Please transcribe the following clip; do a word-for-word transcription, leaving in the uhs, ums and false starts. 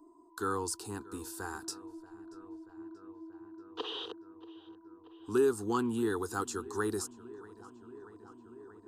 Girls can't be fat. Live one year without your greatest